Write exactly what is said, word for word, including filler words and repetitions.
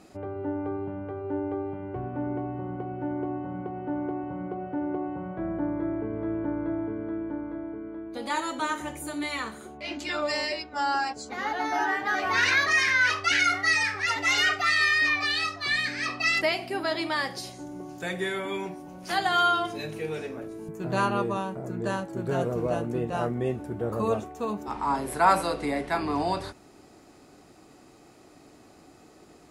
תודה רבה, חג שמח. Thank you very much. Thank you very much. Thank you. שלום. Thank you very much. תודה רבה, תודה, תודה, תודה, תודה. אמן, תודה רבה. כל טוב. העזרה הזאת הייתה מאוד